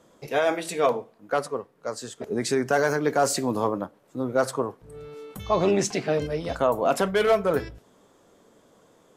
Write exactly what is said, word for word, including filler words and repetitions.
হ্যাঁ মিষ্টি খাওয়াবো, কাজ করো, কাজ শেষ করো। এদিক সেদিক তাকায় থাকলে কাজ ঠিক মতো হবে না, সুন্দর কাজ করো। কখন মিষ্টি খাবেন ভাইয়া? খাওয়াবো। আচ্ছা বেরোলাম তাহলে।